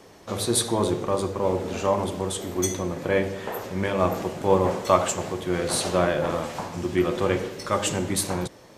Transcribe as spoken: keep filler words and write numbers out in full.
Vse skozi pravzaprav državno-zborskih volitev naprej imela podporo takšno, kot jo je sedaj dobila. Torej, kakšne bistvene